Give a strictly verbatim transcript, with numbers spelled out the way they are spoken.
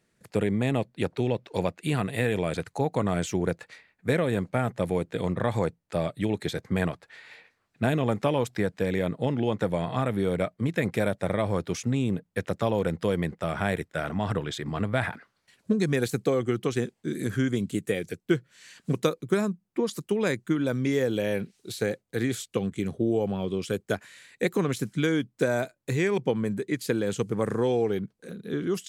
Sektorin menot ja tulot ovat ihan erilaiset kokonaisuudet. Verojen päätavoite on rahoittaa julkiset menot. Näin ollen taloustieteilijän on luontevaa arvioida, miten kerätä rahoitus niin, että talouden toimintaa häiritään mahdollisimman vähän. Munkin mielestä toi on kyllä tosi hyvin kiteytetty, mutta kyllähän tuosta tulee kyllä mieleen se Ristonkin huomautus, että ekonomistit löytää helpommin itselleen sopivan roolin just